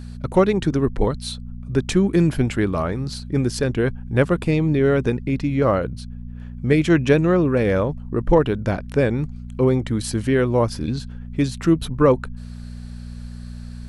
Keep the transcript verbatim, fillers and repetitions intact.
According to the reports, the two infantry lines in the center never came nearer than eighty yards. Major General Reille reported that then, owing to severe losses, his troops broke